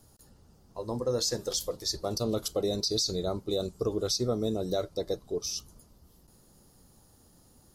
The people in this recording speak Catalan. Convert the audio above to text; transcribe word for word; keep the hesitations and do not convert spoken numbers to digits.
El nombre de centres participants en l'experiència s'anirà ampliant progressivament al llarg d'aquest curs.